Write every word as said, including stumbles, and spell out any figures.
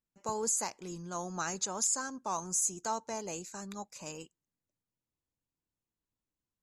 布石連路買左三磅士多啤梨返屋企